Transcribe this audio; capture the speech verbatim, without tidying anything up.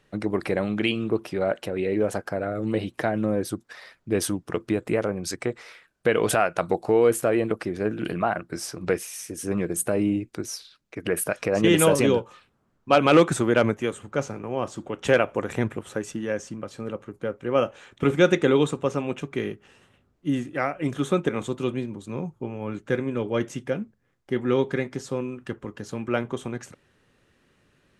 aunque porque era un gringo que iba, que había ido a sacar a un mexicano de su, de su propia tierra, no sé qué. Pero, o sea, tampoco está bien lo que dice el, el man, pues, hombre, si ese señor está ahí, pues, ¿qué le está, qué daño le Sí, está no, haciendo? digo, mal malo que se hubiera metido a su casa, ¿no? A su cochera, por ejemplo, pues ahí sí ya es invasión de la propiedad privada. Pero fíjate que luego eso pasa mucho que, y ah, incluso entre nosotros mismos, ¿no? Como el término whitexican, que luego creen que son, que porque son blancos son extranjeros